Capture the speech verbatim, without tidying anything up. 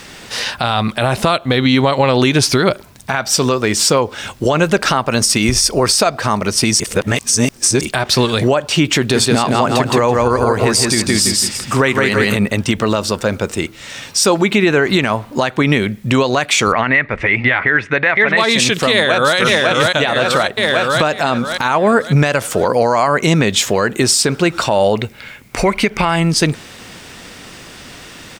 Um, and I thought maybe you might want to lead us through it. Absolutely. So one of the competencies or sub-competencies, if that makes sense, absolutely. What teacher does not, not want, want to grow, grow her or his, his students, students greater in, in, in deeper levels of empathy? So we could either, you know, like we knew, do a lecture on empathy. Yeah. Here's the definition. Here's why you should from care, Webster. Right here. Right yeah, that's right. Here, right but um, right our metaphor or our image for it is simply called porcupines and